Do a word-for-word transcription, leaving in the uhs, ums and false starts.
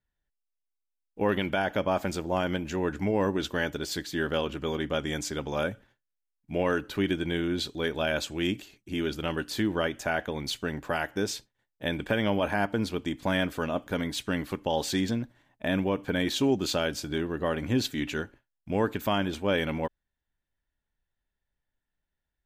Oregon backup offensive lineman George Moore was granted a sixth year of eligibility by the N C double A. Moore tweeted the news late last week. He was the number two right tackle in spring practice, and depending on what happens with the plan for an upcoming spring football season and what Penei Sewell decides to do regarding his future, Moore could find his way in a more